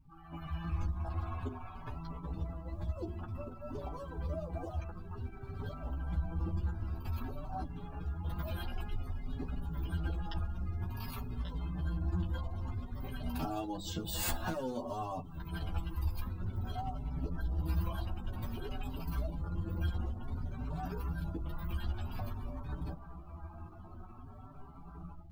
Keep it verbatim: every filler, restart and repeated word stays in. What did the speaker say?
I almost just fell off.